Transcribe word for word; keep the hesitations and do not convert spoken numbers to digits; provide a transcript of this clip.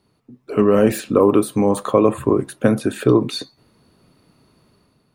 Arrives loudest, most colorful, expensive films.